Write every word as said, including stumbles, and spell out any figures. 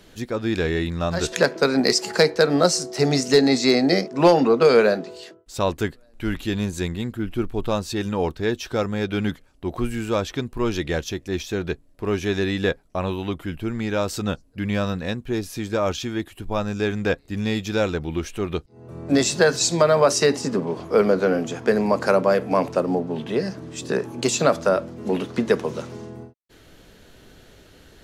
adıyla yayınlandı. Taş plakların eski kayıtların nasıl temizleneceğini Londra'da öğrendik. Saltık, Türkiye'nin zengin kültür potansiyelini ortaya çıkarmaya dönük dokuz yüzü aşkın proje gerçekleştirdi. Projeleriyle Anadolu kültür mirasını dünyanın en prestijli arşiv ve kütüphanelerinde dinleyicilerle buluşturdu. Neşet Ertaş'ın bana vasiyetiydi bu ölmeden önce. Benim makara mantlarımı bul diye. İşte geçen hafta bulduk bir depoda.